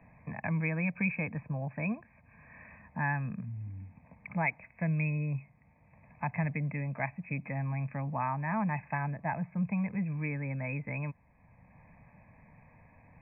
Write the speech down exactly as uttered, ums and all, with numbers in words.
I really appreciate the small things. Um, mm. Like for me, I've kind of been doing gratitude journaling for a while now, and I found that that was something that was really amazing.